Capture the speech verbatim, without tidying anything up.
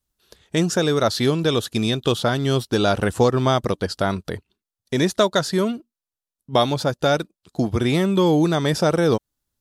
en celebración de los quinientos años de la Reforma Protestante. En esta ocasión vamos a estar cubriendo una mesa redonda